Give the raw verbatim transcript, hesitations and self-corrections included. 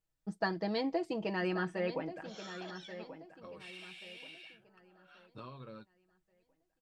constantemente sin que nadie más se dé cuenta. Sin que nadie más se dé cuenta. Ush. No, gra-